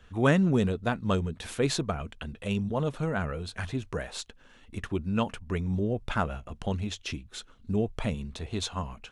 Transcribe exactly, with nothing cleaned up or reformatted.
Gwen Wynne at that moment to face about and aim one of her arrows at his breast. It would not bring more pallor upon his cheeks, nor pain to his heart.